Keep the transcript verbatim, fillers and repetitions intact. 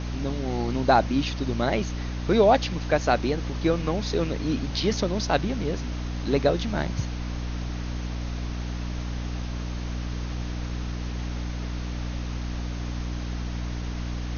não, não dá bicho e tudo mais, foi ótimo ficar sabendo, porque eu não sei, eu, e disso eu não sabia mesmo. Legal demais.